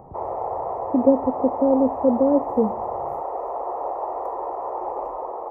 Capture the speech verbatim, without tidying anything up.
Тебя покусали собаки.